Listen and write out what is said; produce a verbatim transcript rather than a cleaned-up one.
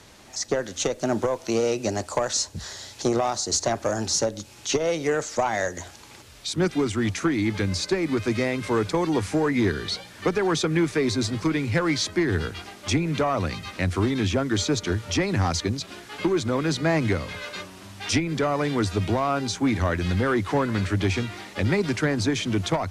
Scared the chicken and broke the egg, and of course, he lost his temper and said, "Jay, you're fired." Smith was retrieved and stayed with the gang for a total of four years. But there were some new faces, including Harry Spear, Jean Darling, and Farina's younger sister, Jane Hoskins, who was known as Mango. Jean Darling was the blonde sweetheart in the Mary Kornman tradition and made the transition to talk